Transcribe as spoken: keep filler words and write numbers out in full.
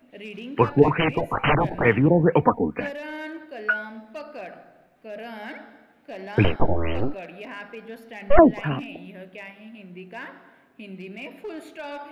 Poslouchej to a čarobné výrazy opakujte. करण कलम पकड़, करण कलम पकड़। यहाँ पे जो स्टैंडर्ड लाइन है यह क्या है? हिंदी का, हिंदी में फुल स्टॉप